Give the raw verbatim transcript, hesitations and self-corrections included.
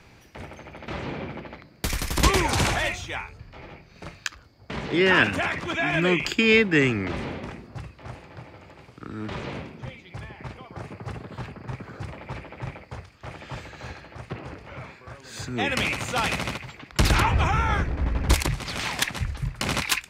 Headshot. Yeah, no kidding. Uh. So. Enemy in sight. I'm hurt.